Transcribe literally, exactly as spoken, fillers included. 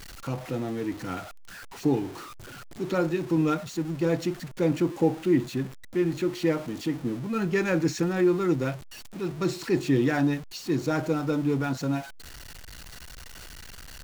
Kaptan Amerika, Hulk. Bu tarz yapımlar işte bu gerçeklikten çok koptuğu için beni çok şey yapmıyor, çekmiyor. Bunların genelde senaryoları da biraz basit kaçıyor. Yani işte zaten adam diyor ben sana